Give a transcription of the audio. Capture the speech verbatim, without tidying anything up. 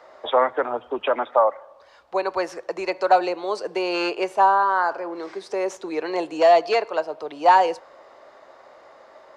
Personas que nos escuchan hasta ahora. Bueno, pues, director, hablemos de esa reunión que ustedes tuvieron el día de ayer con las autoridades.